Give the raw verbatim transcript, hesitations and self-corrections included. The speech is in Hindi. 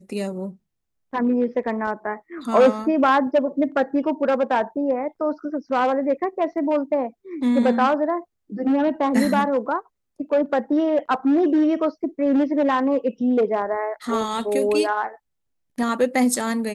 दिया वो। तमीज से करना होता है। और हाँ। उसके बाद जब अपने पति को पूरा बताती है तो उसको ससुराल वाले देखा कैसे बोलते हैं कि हम्म। बताओ जरा, दुनिया में पहली बार होगा कि कोई पति अपनी बीवी को उसके प्रेमी से मिलाने इटली ले जा रहा है। हाँ, ओहो क्योंकि यार। यहाँ पे पहचान गई